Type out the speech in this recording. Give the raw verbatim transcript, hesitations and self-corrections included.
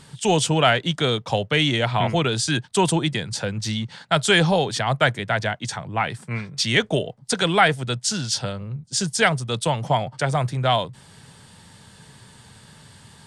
做出来一个口碑也好，嗯、或者是做出一点成绩，那最后想要带给大家一场 live， 嗯，结果这个 live 的制成是这样子的状况，加上听到。